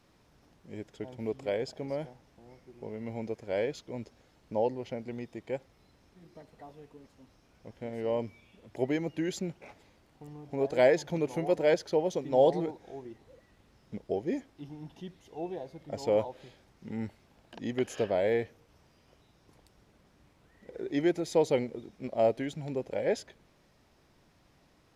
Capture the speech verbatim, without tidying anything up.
Ich hätte gesagt hundertdreißig einmal. War immer hundertdreißig und Nadel wahrscheinlich mittig, gell? Beim Vergaser habe ich gar nichts dran. Okay, ja. Probieren wir Düsen. hundertdreißig, hundertfünfunddreißig sowas und Nadel. Ein Ovi? Ich kipp's Ovi, also die also, Nadel auf. Ich würde es dabei. Ich würde so sagen, Düsen hundertdreißig.